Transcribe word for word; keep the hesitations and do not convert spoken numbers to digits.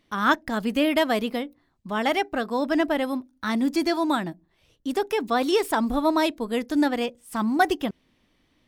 ആ കവിതയുടെ വരികൾ വളരെ പ്രകോപനപരവും അനുചിതവുമാണ്. ഇതൊക്കെ വലിയ സംഭവമായി പുകഴ്ത്തുന്നവരെ സമ്മതിക്കണം.